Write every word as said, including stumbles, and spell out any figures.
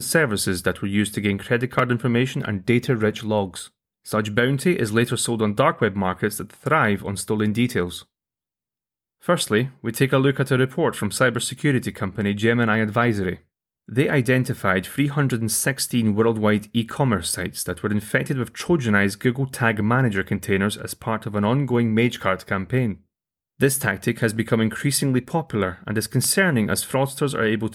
services that were used to gain credit card information and data-rich logs. Such bounty is later sold on dark web markets that thrive on stolen details. Firstly, we take a look at a report from cybersecurity company Gemini Advisory. They identified three hundred sixteen worldwide e-commerce sites that were infected with Trojanized Google Tag Manager containers as part of an ongoing MageCart campaign. This tactic has become increasingly popular and is concerning as fraudsters are able